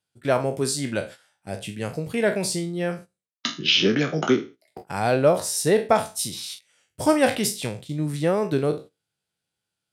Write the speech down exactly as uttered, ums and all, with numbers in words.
clairement possible. As-tu bien compris la consigne? J'ai bien compris. Alors c'est parti. Première question qui nous vient de notre